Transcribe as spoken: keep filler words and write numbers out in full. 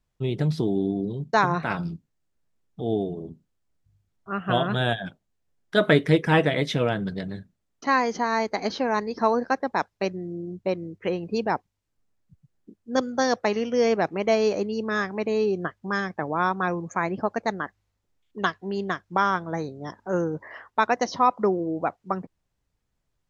มีทั้งสูงจ้ะทั้งต่ำโอ้อ่าฮะเพราะมากก็ไปคล้ายๆกับเอชเชอรันเหมือนกันนะใช่ใช่แต่เอชเชอรันนี่เขาก็จะแบบเป็นเป็นเพลงที่แบบเนิ่มเนิบไปเรื่อยๆแบบไม่ได้ไอ้นี่มากไม่ได้หนักมากแต่ว่ามารูนไฟนี่เขาก็จะหนักหนักมีหนักบ้างอะไรอย่างเงี้ยเออปาก็จะชอบดูแบบบาง